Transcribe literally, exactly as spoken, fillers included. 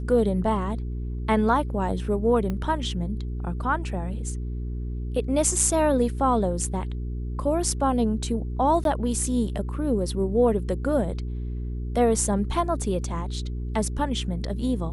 good and bad, and likewise reward and punishment, are contraries, it necessarily follows that, corresponding to all that we see accrue as reward of the good, there is some penalty attached as punishment of evil.